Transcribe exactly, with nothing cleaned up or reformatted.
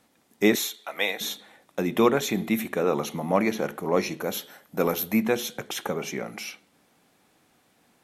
És, a més, editora científica de les memòries arqueològiques de les dites excavacions.